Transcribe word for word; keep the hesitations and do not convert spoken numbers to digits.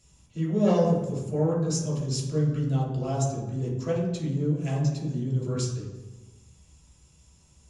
He will, if the forwardness of his spring be not blasted, be a credit to you and to the university.